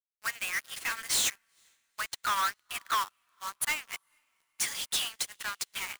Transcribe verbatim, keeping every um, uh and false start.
When there he found the stream went on and on alongside of it, till he came to the fountain head.